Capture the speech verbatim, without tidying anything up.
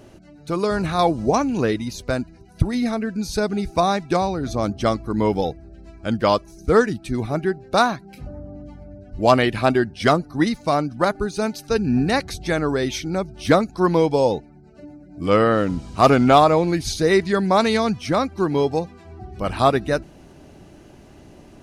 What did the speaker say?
to learn how one lady spent three hundred seventy-five dollars on junk removal and got three thousand two hundred dollars back. one eight hundred junk refund represents the next generation of junk removal. Learn how to not only save your money on junk removal, but how to get